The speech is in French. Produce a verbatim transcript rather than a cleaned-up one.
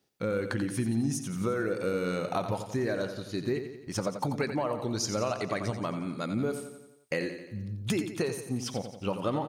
euh, que les féministes veulent euh, apporter à la société, et ça va complètement à l'encontre de ces valeurs-là. Et par exemple, ma, ma meuf, elle déteste Miss France. Genre vraiment,